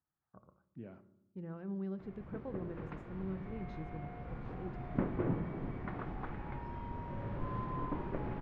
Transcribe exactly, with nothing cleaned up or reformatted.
her. Yeah. You know, and when we looked at the crippled woman, it was a similar thing. She's been